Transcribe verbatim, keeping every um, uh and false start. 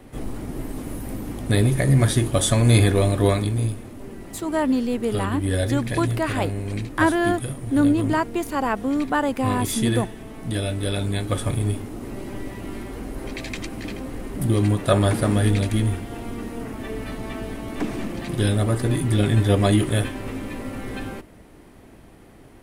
Nah ini kayaknya masih kosong nih ruang-ruang ini. Sugarनि लेभेला जोबोद गाहाय आरो नोंनि ब्लाड प्रेसाराबो बारायगासिनो दं. Jalan-jalan yang kosong ini. Dua mau tambah-tambahin lagi nih. Jalan apa tadi? Jalan Indramayu ya.